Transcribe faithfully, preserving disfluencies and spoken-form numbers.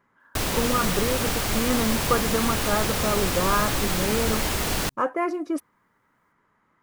Com um abrigo pequeno, a gente pode ver uma casa para alugar primeiro, até a gente